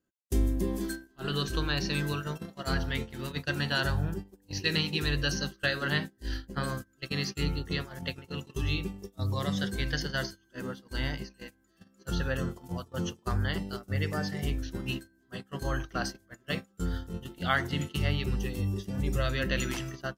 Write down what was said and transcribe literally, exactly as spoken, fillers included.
Hello दोस्तों, मैं ऐसे भी बोल रहा हूँ और आज मैं गिव अवे करने जा रहा हूँ। इसलिए नहीं कि मेरे दस सब्सक्राइबर हैं, हाँ, लेकिन इसलिए क्योंकि हमारे टेक्निकल गुरुजी गौरव सर के दस हज़ार सब्सक्राइबर्स हो गए हैं। इसलिए सबसे पहले उनको बहुत बहुत शुभकामनाएं। मेरे पास है एक Soni micro volt classic pen drive जो कि आठ जी बी की है। ये मुझे सोनी ब्राविया टेलीविजन के साथ